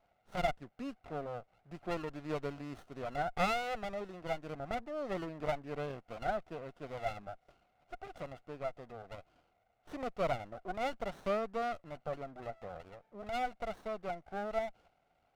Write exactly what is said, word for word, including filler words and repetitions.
sarà più piccolo di quello di Via dell'Istria, no? Ah, ma noi lo ingrandiremo. Ma dove lo ingrandirete, no? Chiedevamo. E poi ci hanno spiegato dove. Si metteranno un'altra sede nel poliambulatorio, un'altra sede ancora